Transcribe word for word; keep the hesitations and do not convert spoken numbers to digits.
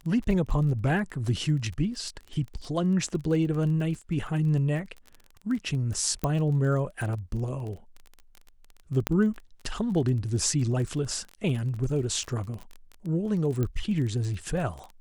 Leaping upon the back of the huge beast, he plunged the blade of a knife behind the neck, reaching the spinal marrow at a blow. The brute tumbled into the sea lifeless and without a struggle, rolling over Peters as he fell,